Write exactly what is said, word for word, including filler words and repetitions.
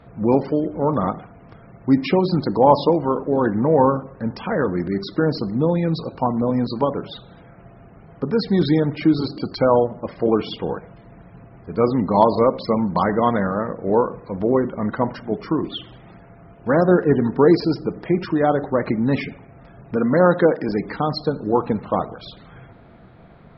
willful or not, we've chosen to gloss over or ignore entirely the experience of millions upon millions of others. But this museum chooses to tell a fuller story. It doesn't gauze up some bygone era or avoid uncomfortable truths. Rather, it embraces the patriotic recognition that America is a constant work in progress,